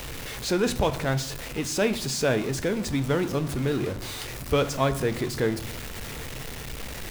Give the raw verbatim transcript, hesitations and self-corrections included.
So this podcast, it's safe to say, is going to be very unfamiliar, but I think it's going to